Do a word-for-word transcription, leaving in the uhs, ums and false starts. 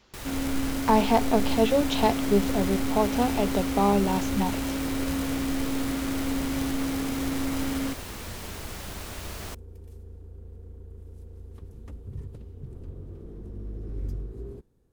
I had a casual chat with a reporter at the bar last night.